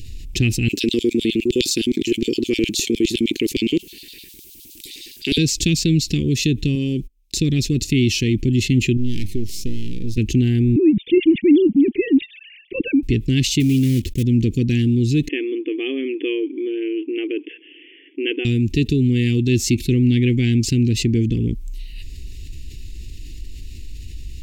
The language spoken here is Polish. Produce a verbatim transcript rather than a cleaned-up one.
czas antenowy moim głosem, żeby odważyć się mówić do mikrofonu. Ale z czasem stało się to coraz łatwiejsze i po dziesięciu dniach już e, zaczynałem piętnaście minut, potem dokładałem muzykę, montowałem to, e, nawet nadałem tytuł mojej audycji, którą nagrywałem sam dla siebie w domu.